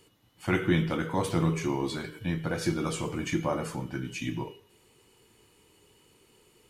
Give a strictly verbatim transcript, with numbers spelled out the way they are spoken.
Frequenta le coste rocciose nei pressi della sua principale fonte di cibo.